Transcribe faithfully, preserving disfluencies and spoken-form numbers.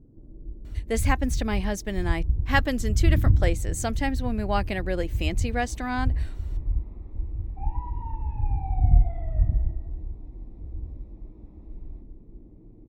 This happens to my husband and I. Happens in two different places. Sometimes when we walk in a really fancy restaurant.